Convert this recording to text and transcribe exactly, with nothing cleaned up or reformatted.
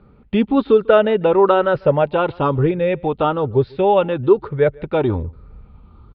ટીપુ સુલતાને દરોડાના સમાચાર સાંભળીને પોતાનો ગુસ્સો અને દુઃખ વ્યક્ત કર્યું.